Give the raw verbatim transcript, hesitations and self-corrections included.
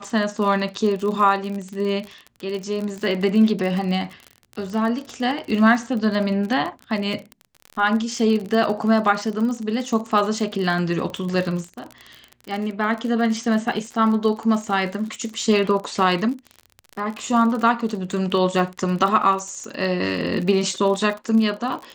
sene sonraki ruh halimizi, geleceğimizde dediğin gibi hani özellikle üniversite döneminde hani hangi şehirde okumaya başladığımız bile çok fazla şekillendiriyor otuzlarımızı. Yani belki de ben işte mesela İstanbul'da okumasaydım, küçük bir şehirde okusaydım belki şu anda daha kötü bir durumda olacaktım. Daha az e, bilinçli olacaktım ya da